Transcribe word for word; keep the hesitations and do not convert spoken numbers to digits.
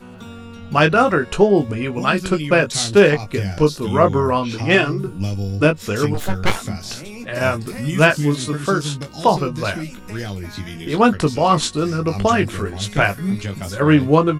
My daughter told me when I took that stick and put the rubber on the end that there was a patent, and that was the first thought of that. He went to Boston and applied for his patent. Every one of